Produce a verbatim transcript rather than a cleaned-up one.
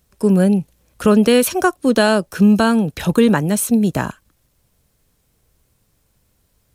꿈은 그런데 생각보다 금방 벽을 만났습니다.